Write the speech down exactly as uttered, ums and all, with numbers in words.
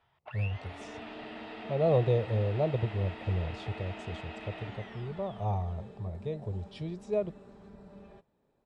早かったです。まあ、なので、えー、なんで僕がこの週刊エクセルを使っているかといえば、あ、まあ、言語に忠実である